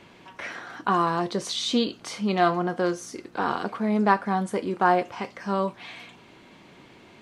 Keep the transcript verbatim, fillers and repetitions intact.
uh, just sheet, you know, one of those uh, aquarium backgrounds that you buy at Petco.